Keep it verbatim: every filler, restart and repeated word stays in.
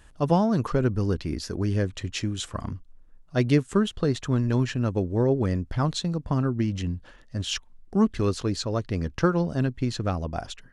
Of all incredibilities that we have to choose from, I give first place to a notion of a whirlwind pouncing upon a region and scrupulously selecting a turtle and a piece of alabaster.